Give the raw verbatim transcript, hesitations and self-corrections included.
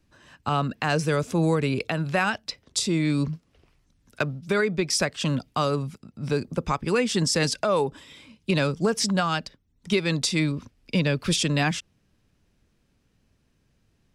um, as their authority, and that to a very big section of the, the population says, oh, you know, let's not give in to, you know, Christian nationalism.